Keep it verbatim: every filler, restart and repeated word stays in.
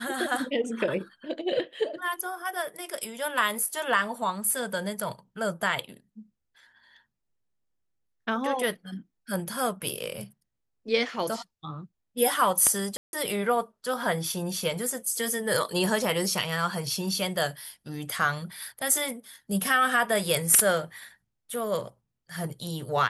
应该是可以。对啊，之后它的那个鱼就蓝，就蓝黄色的那种热带鱼，然后就觉得很特别，也好吃吗？也好吃，就是鱼肉就很新鲜，就是就是那种你喝起来就是想要很新鲜的鱼汤，但是你看到它的颜色就很意外，